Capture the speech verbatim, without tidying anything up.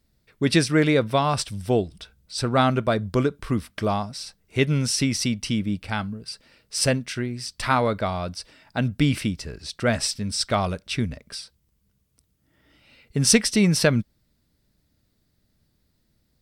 which is really a vast vault surrounded by bulletproof glass, hidden C C T V cameras, sentries, tower guards, and beefeaters dressed in scarlet tunics. In sixteen seventy,